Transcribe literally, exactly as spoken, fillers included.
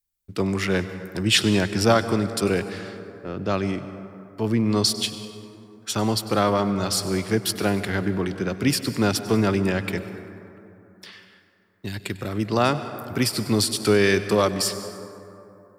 tomu, že vyšli nejaké zákony, ktoré dali povinnosť samosprávam na svojich web stránkach, aby boli teda prístupné a spĺňali nejaké, nejaké pravidlá. Prístupnosť to je to, aby si